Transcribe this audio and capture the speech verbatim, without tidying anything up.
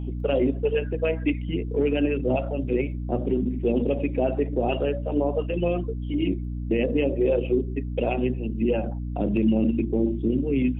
E para isso a gente vai ter que organizar também a produção para ficar adequada a essa nova demanda, que deve haver ajuste para reduzir a, a demanda de consumo, e isso